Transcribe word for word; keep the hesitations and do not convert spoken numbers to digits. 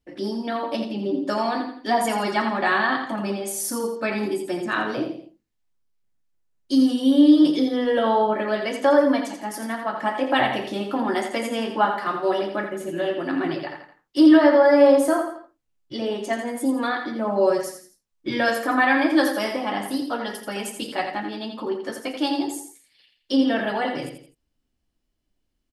pepino, el pimentón, la cebolla morada también es súper indispensable. Y lo revuelves todo y machacas un aguacate para que quede como una especie de guacamole, por decirlo de alguna manera. Y luego de eso le echas encima los, los camarones, los puedes dejar así o los puedes picar también en cubitos pequeños y los revuelves.